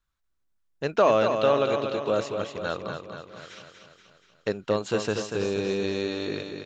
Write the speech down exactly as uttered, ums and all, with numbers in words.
En todo, en todo lo que tú te puedas imaginar, ¿no? Entonces, este,